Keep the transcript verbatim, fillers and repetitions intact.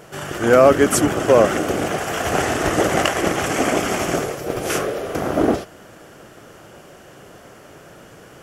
Ja, geht super.